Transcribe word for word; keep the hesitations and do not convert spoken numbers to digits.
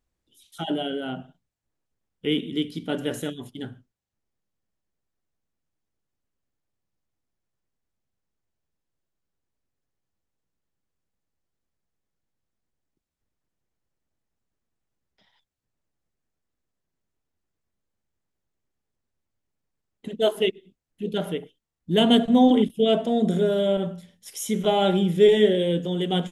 Ah, la- la- et l'équipe adversaire en finale. Tout à fait, tout à fait. Là maintenant, il faut attendre euh, ce qui va arriver euh, dans les matchs